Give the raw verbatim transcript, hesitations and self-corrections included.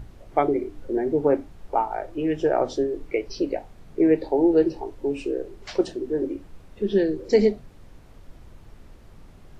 伴侣可能就会把音乐治疗师给替掉，因为投入跟产出是不成正比。就是这些